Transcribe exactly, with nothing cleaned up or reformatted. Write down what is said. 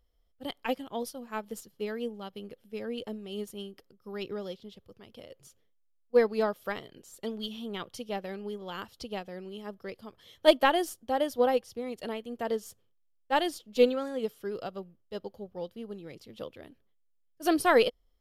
But I can also have this very loving, very amazing, great relationship with my kids where we are friends and we hang out together and we laugh together and we have great com- like that is that is what I experience. And I think that is that is genuinely the fruit of a biblical worldview when you raise your children. Because I'm sorry,